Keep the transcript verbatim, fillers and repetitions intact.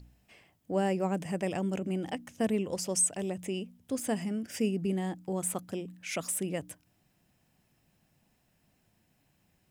ويعد هذا الأمر من أكثر الأسس التي تساهم في بناء وصقل شخصية